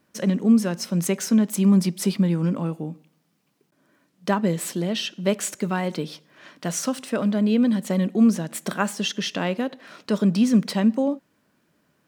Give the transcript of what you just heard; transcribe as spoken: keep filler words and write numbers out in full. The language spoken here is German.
einen Umsatz von sechshundertsiebenundsiebzig Millionen Euro. Double Slash wächst gewaltig. Das Softwareunternehmen hat seinen Umsatz drastisch gesteigert, doch in diesem Tempo